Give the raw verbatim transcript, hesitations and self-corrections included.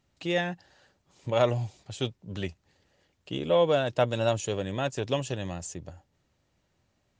כי אמרה לו פשוט בלי. כי היא לא הייתה בן אדם שאוהב אנימציות, לא משנה מה הסיבה.